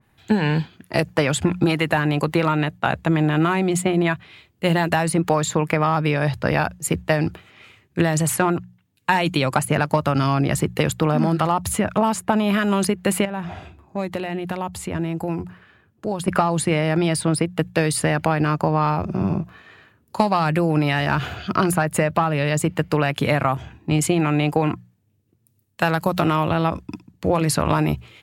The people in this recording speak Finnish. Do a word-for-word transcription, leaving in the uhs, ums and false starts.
Mm. Että jos mietitään niin kuin tilannetta, että mennään naimisiin ja tehdään täysin poissulkeva avioehto ja sitten yleensä se on äiti, joka siellä kotona on ja sitten jos tulee monta lapsia, lasta, niin hän on sitten siellä, hoitelee niitä lapsia niin kuin vuosikausia ja mies on sitten töissä ja painaa kovaa, kovaa duunia ja ansaitsee paljon ja sitten tuleekin ero. Niin siinä on niin kuin tällä kotona olleella puolisolla, niin